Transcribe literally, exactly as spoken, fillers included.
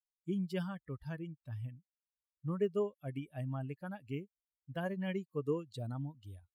ᱤᱧ ᱡᱟᱦᱟᱸ ᱴᱚᱴᱷᱟ ᱨᱤᱧ ᱛᱟᱦᱮᱱ, ᱱᱚᱰᱮ ᱫᱚ ᱟᱹᱰᱤ ᱟᱭᱢᱟ ᱞᱮᱠᱟᱱᱟᱜ ᱜᱮ ᱫᱟᱨᱮ ᱱᱟᱹᱲᱤ ᱠᱚᱫᱚ ᱡᱟᱱᱟᱢᱚᱜ ᱜᱮᱭᱟ᱾